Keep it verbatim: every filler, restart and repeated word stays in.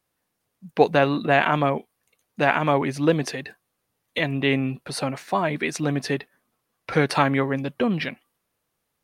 but their their ammo their ammo is limited, and in Persona five it's limited per time you're in the dungeon.